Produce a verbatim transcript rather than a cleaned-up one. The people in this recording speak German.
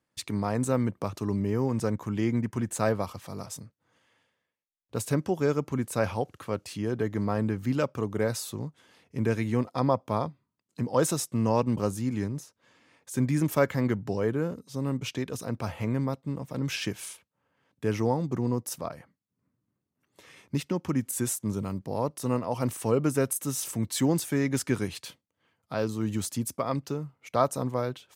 ich gemeinsam mit Bartolomeo und seinen Kollegen die Polizeiwache verlassen. Das temporäre Polizeihauptquartier der Gemeinde Villa Progresso in der Region Amapá, im äußersten Norden Brasiliens, ist in diesem Fall kein Gebäude, sondern besteht aus ein paar Hängematten auf einem Schiff, der João Bruno zwei. Nicht nur Polizisten sind an Bord, sondern auch ein vollbesetztes, funktionsfähiges Gericht. Also Justizbeamte, Staatsanwalt,